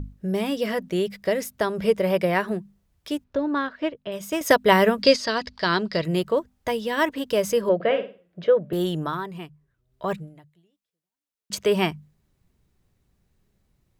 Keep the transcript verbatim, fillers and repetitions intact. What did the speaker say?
मैं यह देख कर स्तंभित रह गया हूँ कि तुम आख़िर ऐसे सप्लायरों के साथ काम करने को तैयार भी कैसे हो गए जो बेईमान हैं और नकली खिलौने बेचते हैं।